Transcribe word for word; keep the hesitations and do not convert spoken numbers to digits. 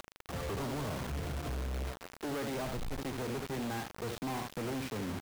for the world. Already other cities are looking at the smart solution